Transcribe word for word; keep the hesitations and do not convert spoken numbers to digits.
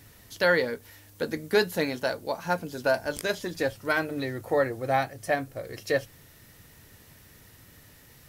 stereo. But the good thing is that what happens is that as this is just randomly recorded without a tempo, it's just